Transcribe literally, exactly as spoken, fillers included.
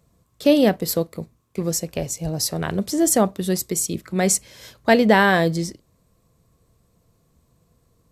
Quem é a pessoa que, que você quer se relacionar? Não precisa ser uma pessoa específica, mas qualidades,